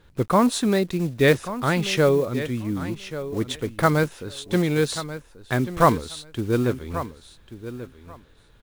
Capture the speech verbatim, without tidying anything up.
The consummating death I show unto you, which becometh a stimulus and promise to the living.